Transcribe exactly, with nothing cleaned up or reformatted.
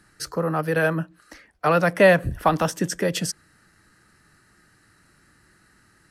s koronavirem, ale také fantastické české